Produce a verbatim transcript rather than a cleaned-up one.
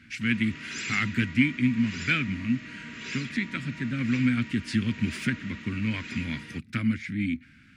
שוודי האגדי אינגמר ברגמן, שהוציא תחת ידיו לא מעט יצירות מופת בקולנוע כמו החותם השביעי,